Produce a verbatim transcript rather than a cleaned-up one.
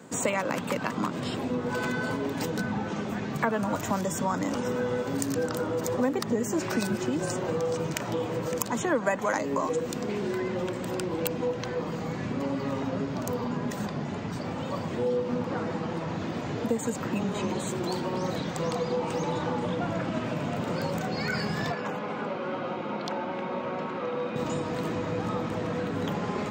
say I like it that much. I don't know which one this one is. Maybe this is cream cheese. I should have read what I got. This is cream cheese.